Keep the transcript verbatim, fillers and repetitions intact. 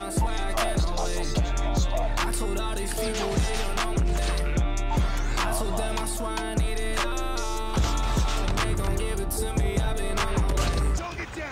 I swear I cannot wait. I told all these people they don't know me name. I told them I swear I need it all. They gon' give it to me, I've been on my way.